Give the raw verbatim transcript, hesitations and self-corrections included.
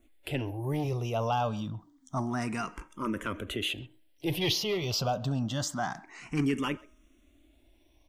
can really allow you a leg up on the competition. If you're serious about doing just that, and you'd like